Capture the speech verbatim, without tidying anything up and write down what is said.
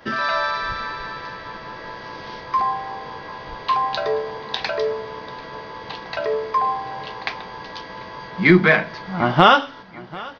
You bet. Uh-huh. Uh-huh.